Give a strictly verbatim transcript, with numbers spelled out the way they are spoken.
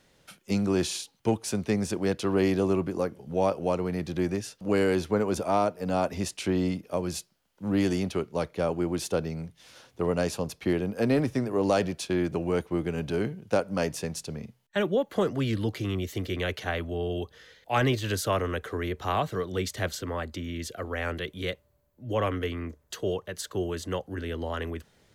English books and things that we had to read a little bit like, why, why do we need to do this? Whereas when it was art and art history, I was really into it. Like uh, we were studying the Renaissance period and, and anything that related to the work we were going to do, that made sense to me. And at what point were you looking and you're thinking, okay, well, I need to decide on a career path or at least have some ideas around it, yet what I'm being taught at school is not really aligning with?